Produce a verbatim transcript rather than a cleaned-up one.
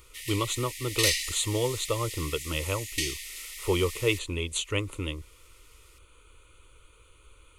We must not neglect the smallest item that may help you, for your case needs strengthening.